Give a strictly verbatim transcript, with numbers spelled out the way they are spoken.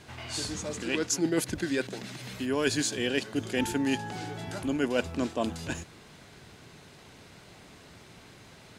Also das heißt, du wartest nur mehr auf die Bewertung? Ja, es ist eh recht gut gegangen für mich. Nur mehr warten und dann.